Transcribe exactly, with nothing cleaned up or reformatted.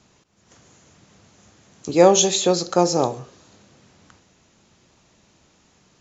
я уже все заказал